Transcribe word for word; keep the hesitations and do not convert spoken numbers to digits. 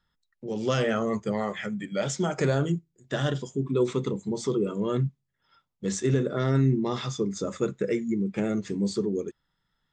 والله يا مان تمام الحمد لله. اسمع كلامي، انت عارف اخوك له فترة في مصر يا مان، بس الى الان ما حصل سافرت اي مكان في مصر ولا